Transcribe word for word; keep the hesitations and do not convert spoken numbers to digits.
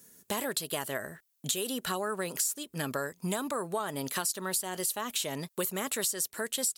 better together. J D Power ranks Sleep Number number one in customer satisfaction with mattresses purchased